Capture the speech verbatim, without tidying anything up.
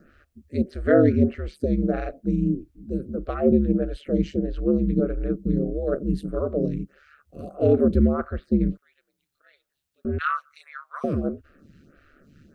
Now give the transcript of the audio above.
it's very interesting that the, the, the Biden administration is willing to go to nuclear war, at least verbally, uh, over democracy and freedom in Ukraine, but not in Iran.